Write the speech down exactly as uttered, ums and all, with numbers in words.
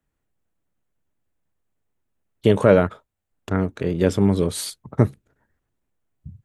¿Quién juega? Ah, ok, ya somos dos.